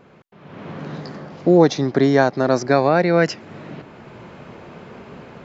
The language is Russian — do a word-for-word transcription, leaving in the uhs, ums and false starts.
очень приятно разговаривать